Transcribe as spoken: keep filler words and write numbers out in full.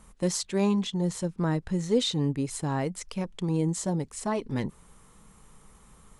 The strangeness of my position besides kept me in some excitement.